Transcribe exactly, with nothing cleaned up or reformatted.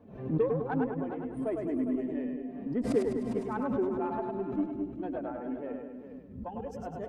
दो अन्य बड़े फैसले लिए हैं जिससे किसानों को राहत मिलती नजर आ रही है। कांग्रेस अध्यक्ष